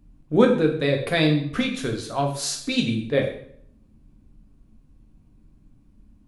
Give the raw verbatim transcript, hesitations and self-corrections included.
Would that there came preachers of speedy death.